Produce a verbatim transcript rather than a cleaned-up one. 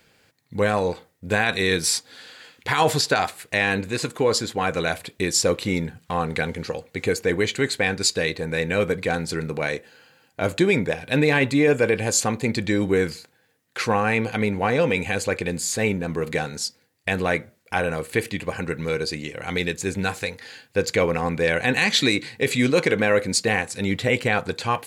Well, that is powerful stuff. And this, of course, is why the left is so keen on gun control, because they wish to expand the state and they know that guns are in the way of doing that. And the idea that it has something to do with crime. I mean, Wyoming has like an insane number of guns and like, I don't know, fifty to one hundred murders a year. I mean, it's there's nothing that's going on there. And actually, if you look at American stats and you take out the top